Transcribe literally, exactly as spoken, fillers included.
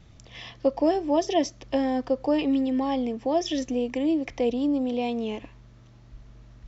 Какой возраст, какой минимальный возраст для игры Викторины миллионера?